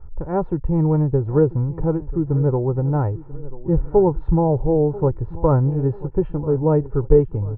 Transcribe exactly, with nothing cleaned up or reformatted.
To ascertain when it has risen, cut it through the middle with a knife. If full of small holes like a sponge, it is sufficiently light for baking.